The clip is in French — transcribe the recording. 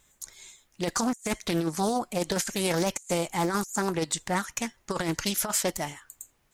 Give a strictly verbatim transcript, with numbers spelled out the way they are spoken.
Le concept nouveau est d'offrir l'accès à l'ensemble du parc pour un prix forfaitaire.